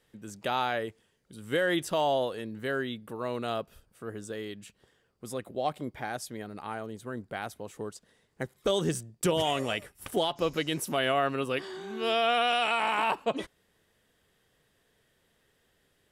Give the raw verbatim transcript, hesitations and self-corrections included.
This guy who's very tall and very grown up for his age was like walking past me on an aisle, and he's wearing basketball shorts. I felt his dong like flop up against my arm, and I was like, ah!